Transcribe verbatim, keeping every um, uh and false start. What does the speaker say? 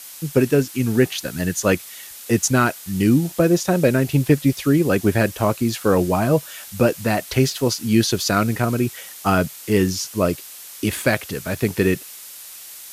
but it does enrich them. And it's like, it's not new by this time, by nineteen fifty-three, like we've had talkies for a while, but that tasteful use of sound in comedy uh, is like effective. I think that it